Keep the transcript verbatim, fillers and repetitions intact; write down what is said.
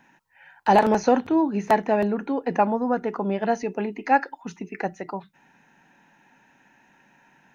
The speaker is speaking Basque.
Alarma sortu, gizartea beldurtu eta modu bateko migrazio politikak justifikatzeko.